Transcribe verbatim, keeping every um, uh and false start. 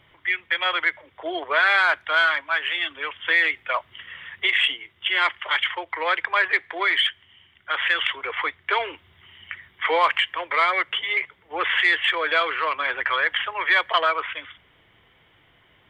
o Bino não tem nada a ver com curva, ah, tá, imagina, eu sei e tal. Enfim, tinha a parte folclórica, mas depois a censura foi tão forte, tão brava, que você, se olhar os jornais daquela época, você não vê a palavra censura.